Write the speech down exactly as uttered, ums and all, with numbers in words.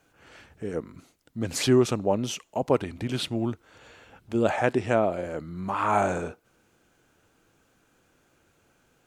Øhm, men Zeros and Ones opper det en lille smule ved at have det her øh, meget